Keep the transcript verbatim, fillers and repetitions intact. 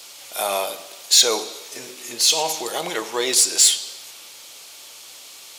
Uh, so in, in software, I'm going to raise this